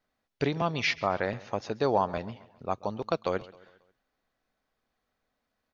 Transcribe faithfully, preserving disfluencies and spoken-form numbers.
Prima mișcare față de oameni, la conducători,